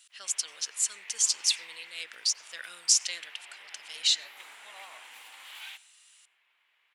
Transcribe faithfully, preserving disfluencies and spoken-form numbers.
Helston was at some distance from any neighbors of their own standard of cultivation.